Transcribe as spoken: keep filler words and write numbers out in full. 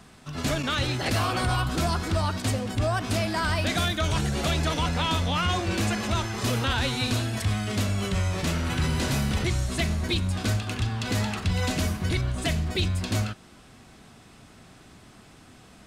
Tonight they're gonna rock, rock, rock till broad daylight. They're going to rock, going to rock around the clock tonight. Hit that beat, hit that beat.